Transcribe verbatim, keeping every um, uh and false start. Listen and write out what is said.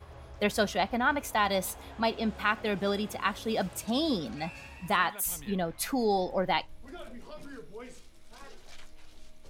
Their socioeconomic status might impact their ability to actually obtain that, you know, tool or that